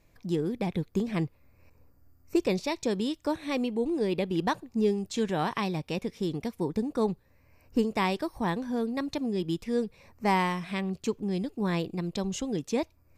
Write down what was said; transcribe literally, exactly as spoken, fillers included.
giữ đã được tiến hành. Phía cảnh sát cho biết có hai mươi bốn người đã bị bắt nhưng chưa rõ ai là kẻ thực hiện các vụ tấn công. Hiện tại có khoảng hơn năm trăm người bị thương và hàng chục người nước ngoài nằm trong số người chết.